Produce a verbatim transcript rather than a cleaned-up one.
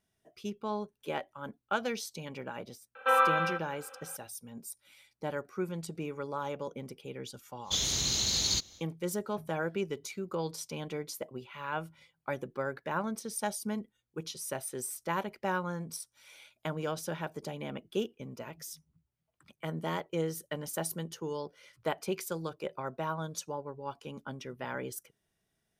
People get on other standardized standardized assessments that are proven to be reliable indicators of fall. In physical therapy, the two gold standards that we have are the Berg Balance Assessment, which assesses static balance, and we also have the Dynamic Gait Index, and that is an assessment tool that takes a look at our balance while we're walking under various conditions.